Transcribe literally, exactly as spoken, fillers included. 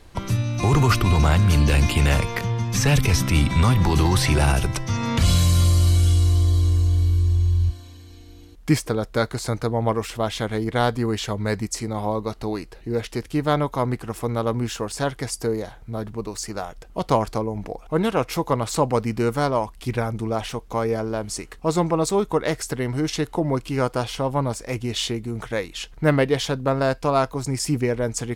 Orvostudomány mindenkinek. Szerkeszti Nagybodó Szilárd. Tisztelettel köszöntöm a Marosvásárhelyi Rádió és a Medicina hallgatóit. Jó estét kívánok, a mikrofonnál a műsor szerkesztője, Nagybodó Szilárd. A tartalomból. A nyarat sokan a szabadidővel, a kirándulásokkal jellemzik. Azonban az olykor extrém hőség komoly kihatással van az egészségünkre is. Nem egy esetben lehet találkozni szívérrendszeri